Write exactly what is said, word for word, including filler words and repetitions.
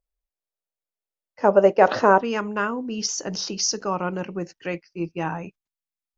Cafodd ei garcharu am naw mis yn Llys y Goron yr Wyddgrug ddydd Iau.